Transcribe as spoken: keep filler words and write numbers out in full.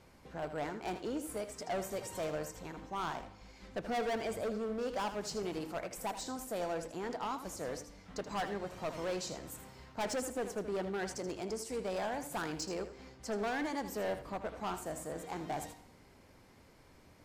program, and E six to O six sailors can apply. The program is a unique opportunity for exceptional sailors and officers to partner with corporations. Participants would be immersed in the industry they are assigned to to learn and observe corporate processes and best